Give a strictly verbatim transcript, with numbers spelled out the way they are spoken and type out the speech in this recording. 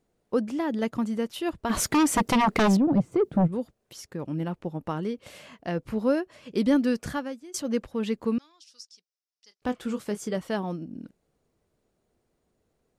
au-delà de la candidature, parce que c'était l'occasion, et c'est toujours, puisqu'on est là pour en parler, euh, pour eux, eh bien de travailler sur des projets communs, chose qui n'est peut-être pas toujours facile à faire en...